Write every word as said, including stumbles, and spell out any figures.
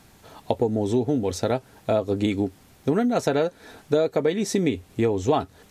او په موضوع هم ورسره غږیږو. نن سره د قبایلی سیمې یو ځوان